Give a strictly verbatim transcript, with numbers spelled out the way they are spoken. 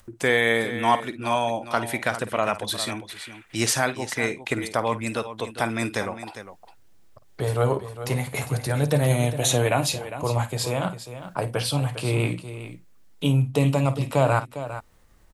te, no, apli- no calificaste para la posición. Y es algo que, que me está volviendo totalmente loco. Pero tienes, es cuestión de tener perseverancia, por más que sea. Hay personas que intentan aplicar